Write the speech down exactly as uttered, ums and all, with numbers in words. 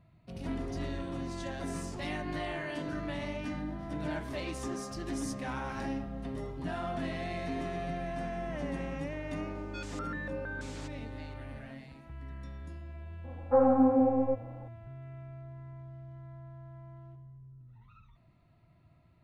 can do is just stand there and remain with our faces to the sky, knowing